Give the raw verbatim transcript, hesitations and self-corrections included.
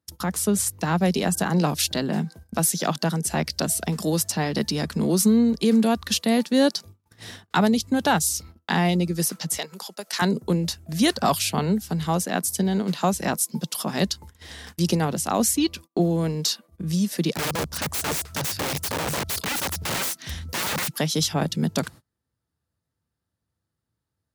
Praxis dabei die erste Anlaufstelle, was sich auch daran zeigt, dass ein Großteil der Diagnosen eben dort gestellt wird. Aber nicht nur das. Eine gewisse Patientengruppe kann und wird auch schon von Hausärztinnen und Hausärzten betreut. Wie genau das aussieht und wie für die eigene Praxis das vielleicht so selbst umsetzbar ist, darüber spreche ich heute mit Doktor